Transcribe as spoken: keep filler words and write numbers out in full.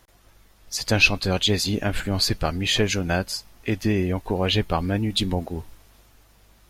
C'est un chanteur jazzy influencé par Michel Jonasz, aidé et encouragé par Manu Dibango.